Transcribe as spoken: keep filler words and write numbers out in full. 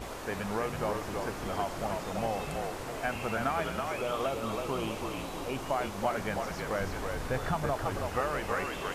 They've been road dogs for six and a half points or more. And for the Knights, they're eleven and three, eight five one against the spread. They're coming off a very, very